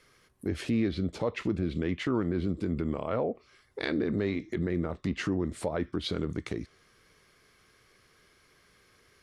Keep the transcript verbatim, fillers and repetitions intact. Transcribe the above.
if he is in touch with his nature and isn't in denial, and it may, it may not be true in five percent of the case.